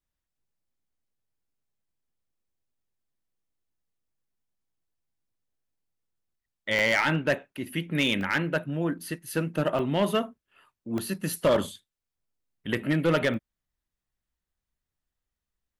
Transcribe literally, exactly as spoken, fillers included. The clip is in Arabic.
آه عندك في اتنين، عندك مول سيتي سنتر الماظة وسيتي ستارز. الاتنين دول جنب.